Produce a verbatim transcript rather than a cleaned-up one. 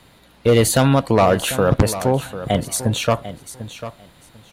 It is somewhat large for a pistol and is constructed